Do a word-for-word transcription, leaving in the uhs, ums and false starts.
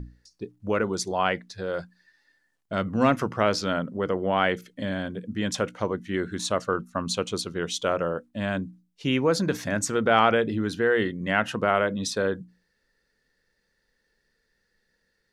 what it was like to uh, run for president with a wife and be in such public view who suffered from such a severe stutter. And he wasn't defensive about it. He was very natural about it. And he said,